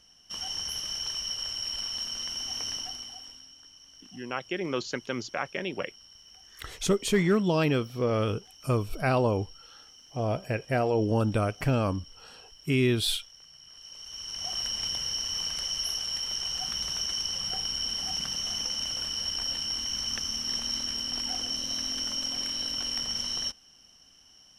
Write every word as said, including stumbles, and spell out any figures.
you're not getting those symptoms back anyway. So, so your line of uh, of aloe uh, at aloe one dot com is